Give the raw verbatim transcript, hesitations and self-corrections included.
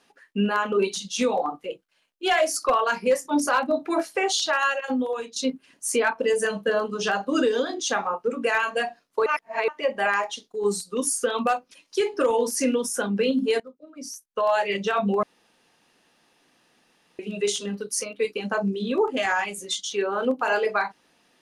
na noite de ontem. E a escola responsável por fechar a noite, se apresentando já durante a madrugada, foi a Catedráticos do Samba, que trouxe no samba enredo uma história de amor. Teve investimento de cento e oitenta mil reais este ano para levar